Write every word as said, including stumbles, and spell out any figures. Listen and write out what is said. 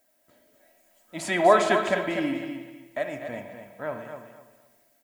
You see, worship can be anything, really.